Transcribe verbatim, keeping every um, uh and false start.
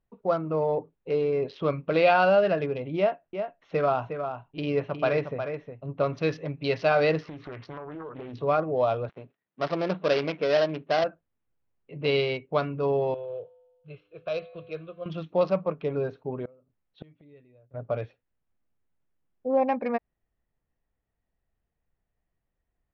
cuando eh, su empleada de la librería ya se va, se va y desaparece, y desaparece. Entonces empieza a ver si su exnovio le hizo algo o algo así. Más o menos por ahí me quedé a la mitad de cuando dis- está discutiendo con su esposa porque lo descubrió su infidelidad, me parece. Y bueno, en primer